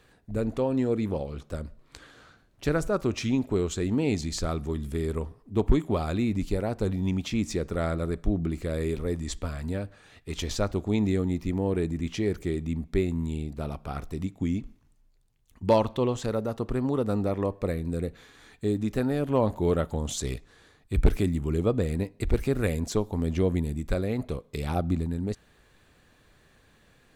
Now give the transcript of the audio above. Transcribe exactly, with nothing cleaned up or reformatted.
D'Antonio Rivolta. C'era stato cinque o sei mesi, salvo il vero, dopo i quali, dichiarata l'inimicizia tra la Repubblica e il re di Spagna, e cessato quindi ogni timore di ricerche e di impegni dalla parte di qui, Bortolo s'era dato premura d'andarlo a prendere e di tenerlo ancora con sé, e perché gli voleva bene, e perché Renzo, come giovine di talento e abile nel mestiere,